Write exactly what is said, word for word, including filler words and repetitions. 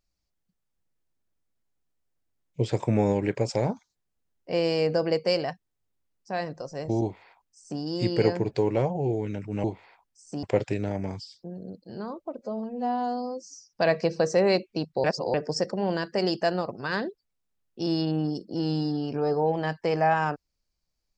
O sea, como doble pasada. Eh, doble tela, ¿sabes? Entonces, Uf. ¿Y sí, pero eh, por todo lado o en alguna sí, parte nada más? mm, no, por todos lados, para que fuese de tipo, o le puse como una telita normal y, y luego una tela